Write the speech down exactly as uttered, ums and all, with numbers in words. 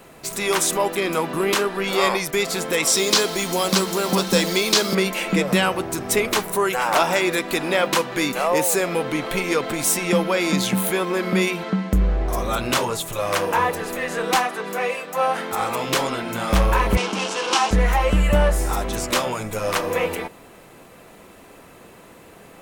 Still smoking, no greenery, and these bitches, they seem to be wondering what they mean to me. Get down with the team for free, a hater could never be. It's M O B P O P C O A, is you feeling me? All I know is flow. I just visualize the paper. I don't wanna know. I can't visualize your haters. I just go and go. Make it